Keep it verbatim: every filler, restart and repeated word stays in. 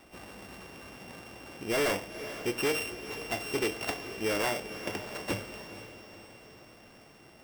Yellow, it is acidic. You're right.